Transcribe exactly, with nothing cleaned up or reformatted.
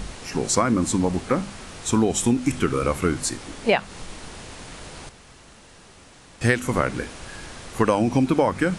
slå seg mens hun var borte, så låste hun ytterdøra fra utsiden. Ja. Helt forferdelig. For da hun kom tilbake,